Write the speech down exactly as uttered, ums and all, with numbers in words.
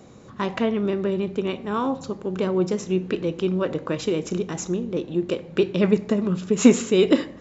I can't remember anything right now, so probably I will just repeat again what the question actually ask me that you get paid every time a phrase is said